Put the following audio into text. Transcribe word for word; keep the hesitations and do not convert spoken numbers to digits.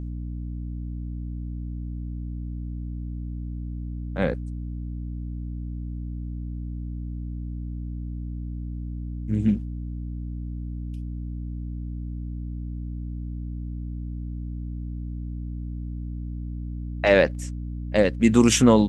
Evet. Hı hı. Evet. Evet, bir duruşun ol